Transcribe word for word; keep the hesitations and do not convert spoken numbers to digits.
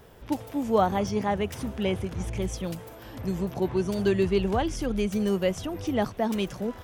Pour pouvoir agir avec souplesse et discrétion, nous vous proposons de lever le voile sur des innovations qui leur permettront